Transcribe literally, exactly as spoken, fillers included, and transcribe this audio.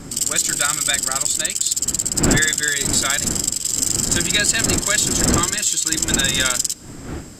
Western Diamondback rattlesnakes. Very, very exciting. So if you guys have any questions or comments, just leave them in the uh,